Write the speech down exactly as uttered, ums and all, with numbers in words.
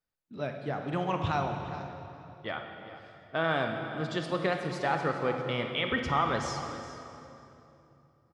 Like, yeah, we don't want to pile on Cat. Yeah. Um, let's just look at some stats real quick. And Ambry Thomas,